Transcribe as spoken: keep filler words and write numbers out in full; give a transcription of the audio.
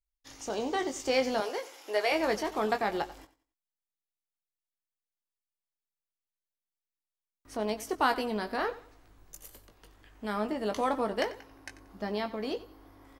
So இந்த ஸ்டேஜில் வந்து இந்த வேக வச்ச கொண்டக்கடலை. ஸோ நெக்ஸ்ட் பார்த்தீங்கன்னாக்கா நான் வந்து இதில் போட போகிறது தனியா பொடி,